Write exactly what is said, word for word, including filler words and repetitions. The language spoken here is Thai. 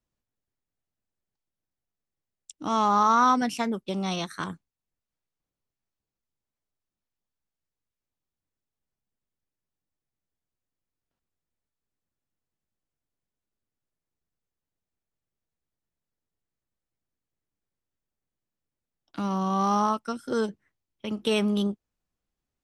อ๋อมันสนุกยังไงอะคะอ๋อก็คือเป็นเกมยิง